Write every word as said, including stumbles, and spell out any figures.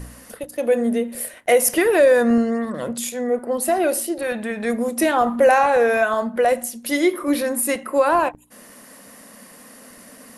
Très très bonne idée. Est-ce que euh, tu me conseilles aussi de, de- de goûter un plat, euh, un plat typique ou je ne sais quoi?